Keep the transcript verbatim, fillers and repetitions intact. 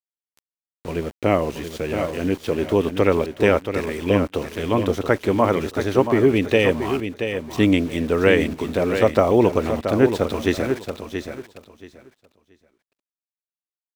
olivat pääosissa ja, ja nyt se oli tuotu todella teatteriin Lontooseen. Lontoossa kaikki on mahdollista. Se sopii hyvin teemaan. Singing in the Rain, kun täällä sataa ulkona, mutta nyt sato sisällä.